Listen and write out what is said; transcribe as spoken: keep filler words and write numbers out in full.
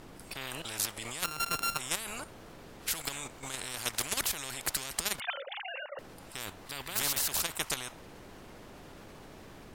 כן, לאיזה בניין עיין שהוא גם, הדמות שלו היא קטועת רגל. כן, והיא משוחקת על יד...